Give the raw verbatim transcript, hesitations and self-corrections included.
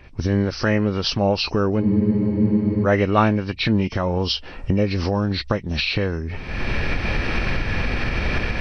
Within the frame of the small square window, ragged line of the chimney cowls, an edge of orange brightness showed.